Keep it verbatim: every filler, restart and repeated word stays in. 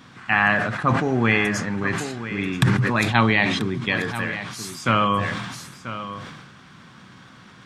at a couple ways in which we, like how we actually get it there. So, so